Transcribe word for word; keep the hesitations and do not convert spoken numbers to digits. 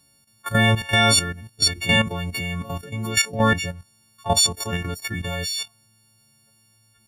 Grand Hazard is a gambling game of English origin, also played with three dice.